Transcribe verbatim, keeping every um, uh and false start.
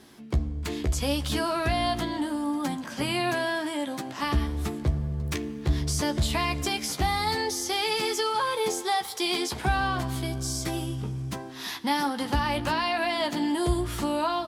Take your revenue and clear a little path. Subtract expenses, what is left is profit. See, now divide by revenue for all.